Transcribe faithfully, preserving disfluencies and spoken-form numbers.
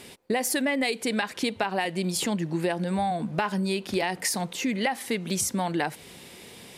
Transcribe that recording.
La semaine a été marquée par la démission du gouvernement Barnier qui accentue l'affaiblissement de la